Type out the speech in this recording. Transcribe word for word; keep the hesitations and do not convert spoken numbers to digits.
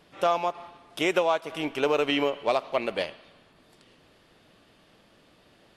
තාමත් ඛේද වාචකින් කෙලවර වීම වළක්වන්න බෑ.